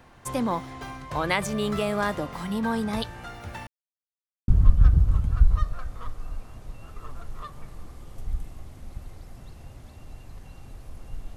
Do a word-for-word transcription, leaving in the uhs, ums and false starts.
しても同じ人間はどこにもいない。